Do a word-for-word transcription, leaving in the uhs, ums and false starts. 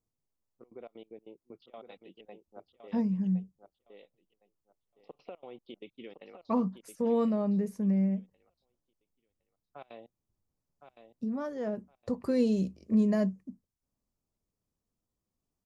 プログラミングに向き合わないといけないってなって、はいはい。そしたらもう一気にできるようになりました。あ、そうなんですね。はい。はい。今じゃ得意になっ